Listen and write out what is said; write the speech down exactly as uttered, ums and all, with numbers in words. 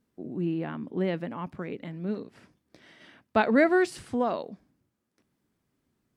we um, live and operate and move. But rivers flow.